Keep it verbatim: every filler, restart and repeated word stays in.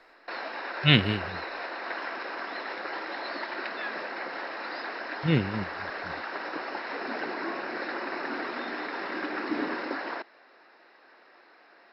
うんうんうん。うんうんうんうん。